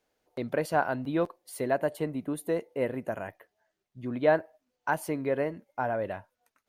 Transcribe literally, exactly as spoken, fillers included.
Enpresa handiok zelatatzen dituzte herritarrak, Julian Assangeren arabera.